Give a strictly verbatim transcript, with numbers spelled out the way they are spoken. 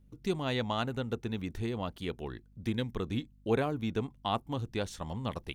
കൃത്യമായ മാനദണ്ഡത്തിന് വിധേയമാക്കിയപ്പോൾ ദിനംപ്രതി ഒരാൾ വീതം ആത്മഹത്യാശ്രമം നടത്തി